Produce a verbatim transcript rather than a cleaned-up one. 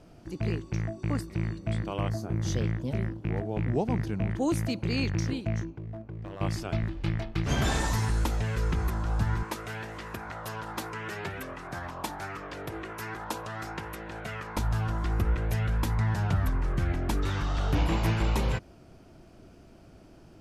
Pusti priču. Pusti priču. Talasaj. Šetnja. U ovom, u ovom trenutku. Pusti priču. Priču. Talasaj.